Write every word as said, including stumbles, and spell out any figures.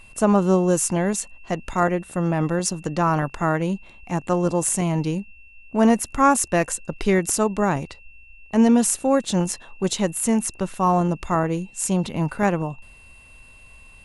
Some of the listeners had parted from members of the Donner Party at the Little Sandy when its prospects appeared so bright, and the misfortunes which had since befallen the party seemed incredible.